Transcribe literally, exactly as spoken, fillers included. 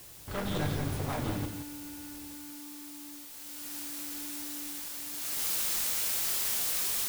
ก็ดีแล้วครับสบายดี